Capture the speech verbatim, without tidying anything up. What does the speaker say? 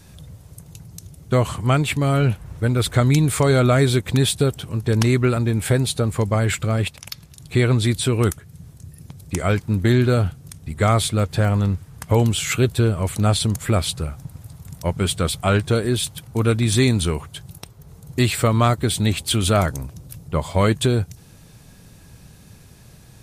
Doch manchmal, wenn das Kaminfeuer leise knistert und der Nebel an den Fenstern vorbeistreicht, kehren sie zurück. Die alten Bilder, die Gaslaternen, Holmes' Schritte auf nassem Pflaster. Ob es das Alter ist oder die Sehnsucht. Ich vermag es nicht zu sagen, doch heute